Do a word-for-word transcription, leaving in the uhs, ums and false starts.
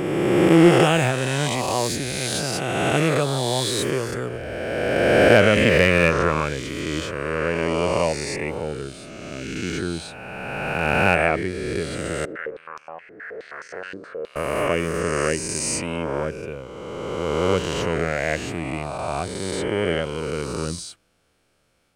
Gotta have an energy policy. I think Governor Walsh is real early. Yeah, but I'm paying that for money. All the stakeholders. Years. Not happy. Fighting for the right to see what the, what the children are actually being taught. They got a little bit of glimpse.